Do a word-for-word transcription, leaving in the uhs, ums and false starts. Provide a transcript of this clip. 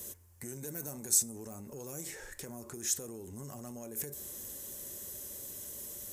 Gündeme damgasını vuran olay Kemal Kılıçdaroğlu'nun ana muhalefet